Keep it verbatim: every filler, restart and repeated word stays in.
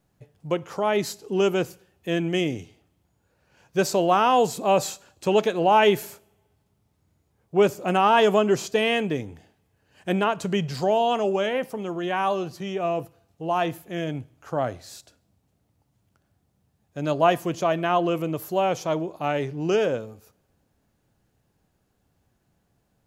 but Christ liveth in me. This allows us to look at life with an eye of understanding and not to be drawn away from the reality of life in Christ. And the life which I now live in the flesh, I, I live